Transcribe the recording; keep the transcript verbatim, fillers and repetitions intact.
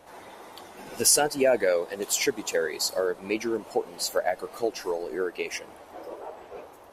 The Santiago and its tributaries are of major importance for agricultural irrigation.